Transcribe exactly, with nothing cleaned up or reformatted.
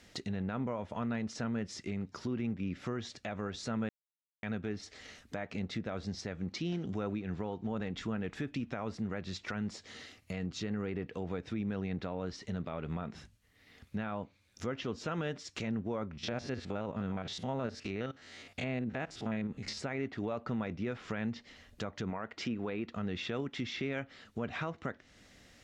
in a number of online summits, including the first ever summit cannabis back in two thousand seventeen, where we enrolled more than two hundred fifty thousand registrants and generated over three million dollars in about a month. Now, virtual summits can work just as well on a much smaller scale, and that's why I'm excited to welcome my dear friend, Doctor Mark T. Wade, on the show to share what health practitioners